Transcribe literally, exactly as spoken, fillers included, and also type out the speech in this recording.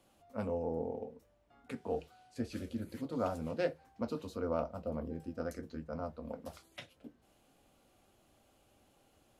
あのー、結構摂取できるってことがあるので、まあ、ちょっとそれは頭に入れていただけるといいかなと思います。